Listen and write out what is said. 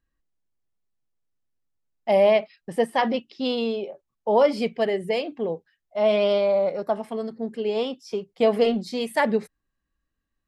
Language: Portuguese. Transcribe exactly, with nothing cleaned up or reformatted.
É, você sabe que hoje, por exemplo, é, eu estava falando com um cliente que eu vendi, sabe, o